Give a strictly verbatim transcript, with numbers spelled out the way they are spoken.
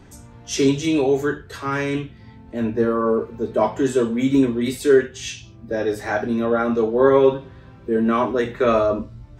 changing over time, and there are, the doctors are reading research that is happening around the world. They're not like um,